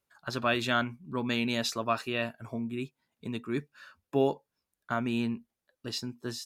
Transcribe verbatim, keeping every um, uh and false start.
Azerbaijan, Romania, Slovakia, and Hungary in the group. But I mean, listen, there's